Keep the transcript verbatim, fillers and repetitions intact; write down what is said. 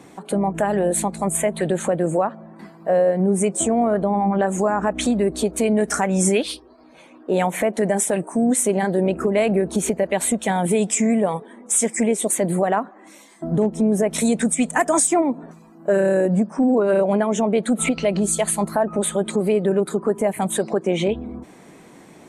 Départementale cent trente-sept deux fois deux voies. Euh, nous étions dans la voie rapide qui était neutralisée. Et en fait, d'un seul coup, c'est l'un de mes collègues qui s'est aperçu qu'un véhicule circulait sur cette voie-là. Donc, il nous a crié tout de suite « Attention !» euh, Du coup, euh, on a enjambé tout de suite la glissière centrale pour se retrouver de l'autre côté afin de se protéger.